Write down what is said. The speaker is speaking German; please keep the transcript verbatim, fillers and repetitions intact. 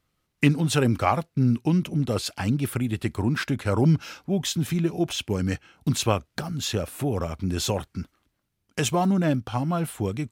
In unserem Garten und um das eingefriedete Grundstück herum wuchsen viele Obstbäume, und zwar ganz hervorragende Sorten. Es war nun ein paar Mal vorgekommen,